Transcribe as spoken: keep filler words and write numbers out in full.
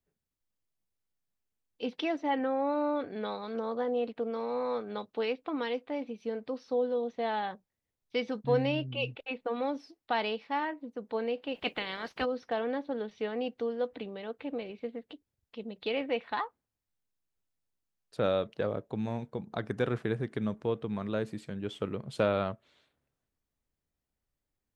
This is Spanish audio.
Es que, o sea, no, no, no, Daniel, tú no, no puedes tomar esta decisión tú solo, o sea, se supone Mm, que, que somos pareja, se supone que, que tenemos que buscar una solución y tú lo primero que me dices es que, que me quieres dejar. o sea, ya va, ¿cómo, cómo- a qué te refieres de que no puedo tomar la decisión yo solo? O sea,